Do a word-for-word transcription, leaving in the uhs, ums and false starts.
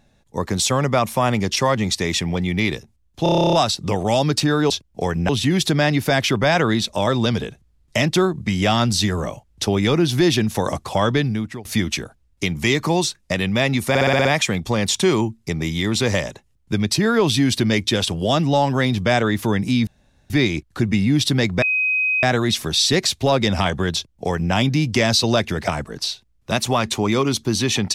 or concern about finding a charging station when you need it. Plus, the raw materials or nozzles used to manufacture batteries are limited. Enter Beyond Zero, Toyota's vision for a carbon-neutral future. In vehicles and in manufacturing plants, too, in the years ahead. The materials used to make just one long-range battery for an E V could be used to make batteries for six plug-in hybrids or ninety gas-electric hybrids. That's why Toyota's position